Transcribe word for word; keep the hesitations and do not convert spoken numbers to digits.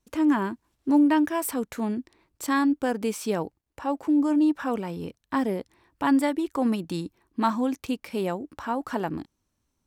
बिथाङा मुंदांखा सावथुन चान परदेसीआव फावखुंगुरनि फाव लायो आरो पान्जाबी कमेडी माहौल ठीक हैआव फाव खालामो।